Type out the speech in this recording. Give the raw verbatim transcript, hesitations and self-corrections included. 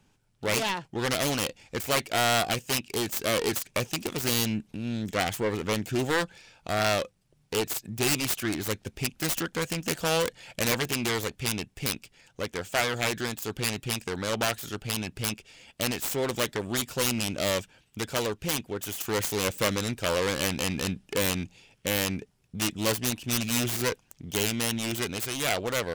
right? Yeah. We're going to own it. It's like, uh, I think it's, uh, it's, I think it was in, mm, gosh, where was it, Vancouver? Uh, it's Davie Street is like the Pink District, I think they call it, and everything there is like painted pink. Like their fire hydrants are painted pink, their mailboxes are painted pink, and it's sort of like a reclaiming of the color pink, which is traditionally a feminine color, and, and, and, and, and the lesbian community uses it, gay men use it, and they say, yeah, whatever.